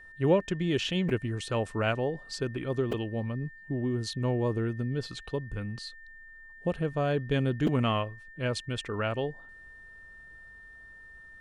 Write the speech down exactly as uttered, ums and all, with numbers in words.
"You ought to be ashamed of yourself, Rattle," said the other little woman, who was no other than Missus Clubpins. "What have I been a-doing of?" asked Mister Rattle.